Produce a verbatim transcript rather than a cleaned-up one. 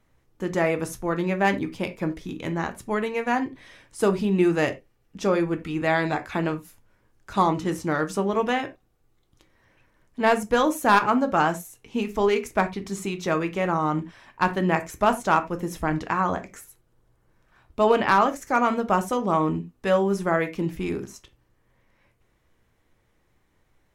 the day of a sporting event, you can't compete in that sporting event. So he knew that Joey would be there, and that kind of calmed his nerves a little bit. And as Bill sat on the bus, he fully expected to see Joey get on at the next bus stop with his friend Alex. But when Alex got on the bus alone, Bill was very confused.